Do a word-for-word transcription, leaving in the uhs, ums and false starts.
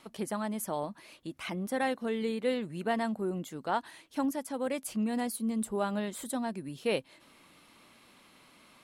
개정안에서 이 단절할 권리를 위반한 고용주가 형사처벌에 직면할 수 있는 조항을 수정하기 위해